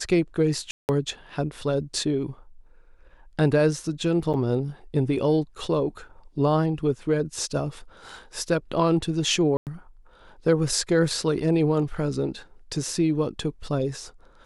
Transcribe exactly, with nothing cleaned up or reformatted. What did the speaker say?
scapegrace George had fled too, and as the gentleman in the old cloak, lined with red stuff, stepped on to the shore, there was scarcely anyone present to see what took place,